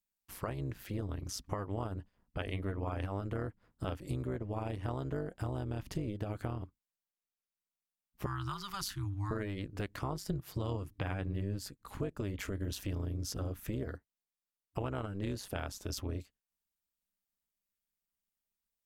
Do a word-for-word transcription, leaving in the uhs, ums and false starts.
Frightened Feelings, Part one, by Ingrid Y. Helander of ingrid y helander l m f t dot com. For those of us who worry, the constant flow of bad news quickly triggers feelings of fear. I went on a news fast this week.